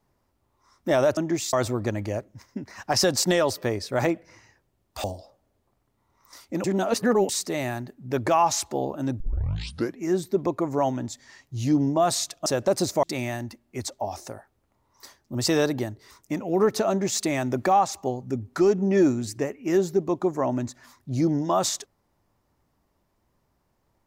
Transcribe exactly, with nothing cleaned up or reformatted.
Yeah, that's under stars we're going to get. I said snail's pace, right? Paul. In order to understand the gospel and the that is the book of Romans, you must understand, that's as far as understand its author. Let me say that again. In order to understand the gospel, the good news that is the book of Romans, you must